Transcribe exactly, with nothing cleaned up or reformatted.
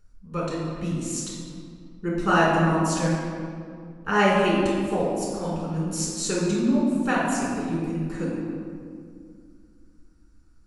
"But a beast," replied the monster. "I hate false compliments, so do not fancy that you can coo."